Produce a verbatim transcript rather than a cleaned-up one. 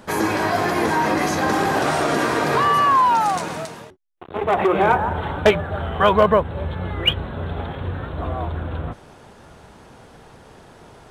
Hey, bro, bro, bro.